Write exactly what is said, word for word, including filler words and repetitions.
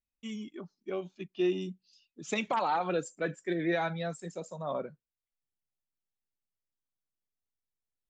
eu, eu fiquei sem palavras para descrever a minha sensação na hora.